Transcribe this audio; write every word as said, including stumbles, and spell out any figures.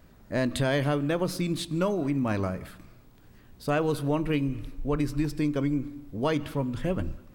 And I have never seen snow in my life. So I was wondering, what is this thing coming white from heaven?